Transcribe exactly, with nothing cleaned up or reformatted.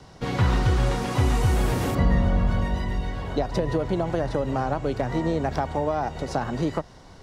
อยากเชิญชวนพี่น้องประชาชนมารับบริการที่นี่นะครับเพราะว่าสถานที่